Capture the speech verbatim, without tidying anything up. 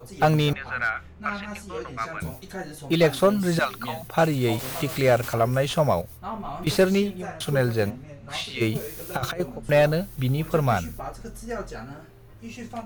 आंनि इलेक्शन रिजाल्टखौ फारियै डिक्लेयार खालामनाय समाव बिसोरनि इमसनेलजों खुसियै आखाइ खबनायानो बिनि फोरमान।